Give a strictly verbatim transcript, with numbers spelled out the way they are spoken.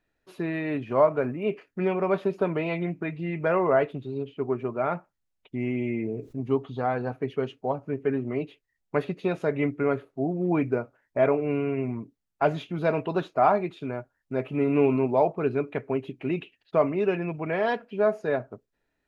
você joga ali, me lembrou bastante também a gameplay de Battle Right, não sei se você chegou a jogar, que um jogo que já, já fechou as portas, infelizmente, mas que tinha essa gameplay mais fluida, era um... as skills eram todas target, né? Né? Que nem no, no LoL, por exemplo, que é point and click, só mira ali no boneco e já acerta.